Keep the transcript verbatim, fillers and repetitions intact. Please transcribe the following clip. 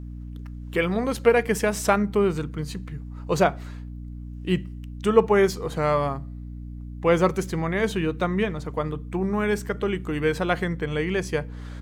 que el mundo espera que seas santo desde el principio. O sea, y tú lo puedes, o sea, puedes dar testimonio de eso, yo también. O sea, cuando tú no eres católico y ves a la gente en la iglesia,